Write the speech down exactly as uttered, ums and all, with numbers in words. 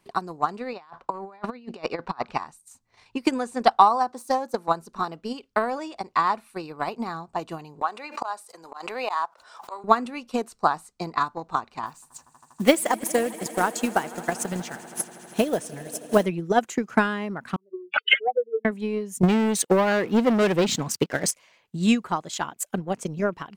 on the Wondery app or wherever you get your podcasts. You can listen to all episodes of Once Upon a Beat early and ad-free right now by joining Wondery Plus in the Wondery app or Wondery Kids Plus in Apple Podcasts. This episode is brought to you by Progressive Insurance. Hey listeners, whether you love true crime or comedy, interviews, news, or even motivational speakers, you call the shots on what's in your podcast